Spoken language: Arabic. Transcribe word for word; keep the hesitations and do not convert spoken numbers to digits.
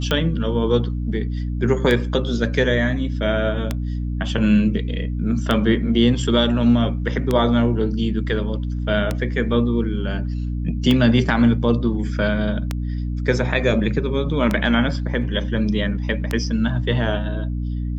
شايم اللي هو برضه بيروحوا يفقدوا الذاكرة يعني، ف عشان فبينسوا بقى ان هم بيحبوا بعض من اول وجديد وكده برضه. ففكرة برضه التيمة دي اتعملت برضه في في كذا حاجة قبل كده برضه. انا انا نفسي بحب الافلام دي يعني، بحب احس انها فيها